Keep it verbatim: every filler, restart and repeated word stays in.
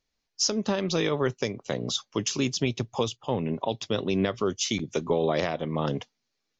Sometimes I overthink things, which leads me to postpone and ultimately never achieve the goal I had in mind.